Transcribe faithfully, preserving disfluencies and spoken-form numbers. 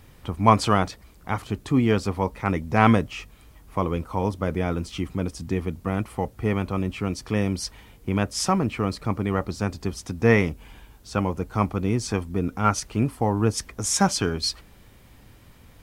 of Montserrat after two years of volcanic damage. Following calls by the island's Chief Minister David Brandt for payment on insurance claims, he met some insurance company representatives today. Some of the companies have been asking for risk assessors